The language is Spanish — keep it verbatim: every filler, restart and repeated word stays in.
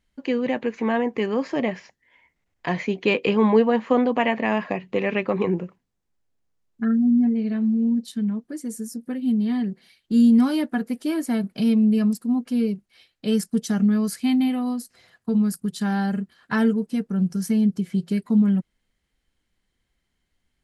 que dura aproximadamente dos horas. Así que es un muy buen fondo para trabajar, te lo recomiendo. Ah, me alegra mucho, ¿no? Pues eso es súper genial. Y no, y aparte que, o sea, em, digamos como que escuchar nuevos géneros, como escuchar algo que de pronto se identifique como lo